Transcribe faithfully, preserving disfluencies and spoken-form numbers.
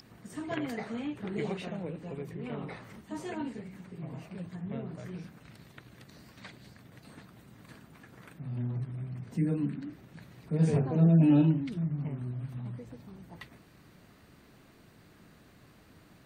찬반이한테 확실한 거예요? 사실 확인 좀 부탁드립니다. 맞는 건지. 어, 지금 그 사건은